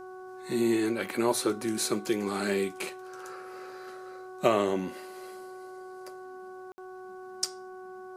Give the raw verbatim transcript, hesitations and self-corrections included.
And I can also do something like um,